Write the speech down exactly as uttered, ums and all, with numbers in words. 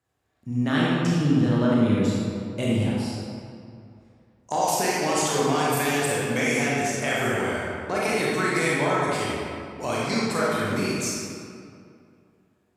nineteen and eleven years, Eddie House. Allstate wants to remind fans that mayhem is everywhere, like at your pregame barbecue, while you prep your meats.